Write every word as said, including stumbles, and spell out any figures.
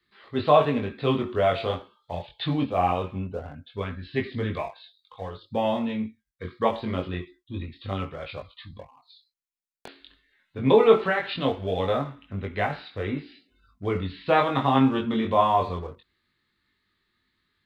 resulting in a tilted pressure of two thousand twenty-six millibars, corresponding approximately to the external pressure of two bars. The molar fraction of water in the gas phase will be seven hundred millibars over